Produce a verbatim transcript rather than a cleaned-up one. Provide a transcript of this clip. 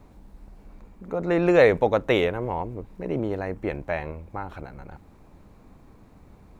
ก็เรื่อยๆปกตินะหมอไม่ได้มีอะไรเปลี่ยนแปลงมากขนาดนั้นนะ